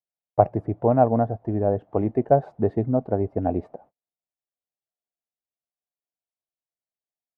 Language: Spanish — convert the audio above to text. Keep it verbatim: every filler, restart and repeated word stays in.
Participó en algunas actividades políticas de signo tradicionalista.